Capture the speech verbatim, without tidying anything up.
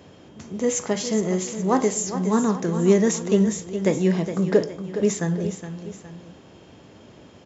This question is, what is one of the weirdest things that you have Googled recently?